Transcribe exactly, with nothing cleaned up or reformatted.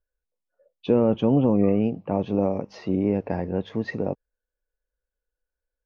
这种种原因导致了企业改革初期的